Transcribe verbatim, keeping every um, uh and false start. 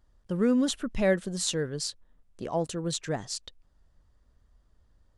The room was prepared for the service. The altar was dressed.